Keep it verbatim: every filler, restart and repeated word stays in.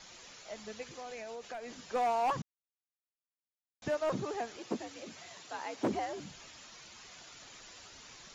and the next morning I woke up, it's gone. Don't know who have eaten it, but I guess